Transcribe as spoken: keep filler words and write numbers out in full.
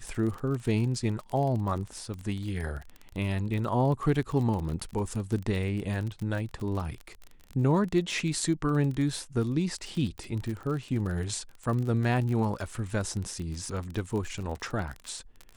through her veins in all months of the year, and in all critical moments both of the day and night alike. Nor did she superinduce the least heat into her humors from the manual effervescencies of devotional tracts.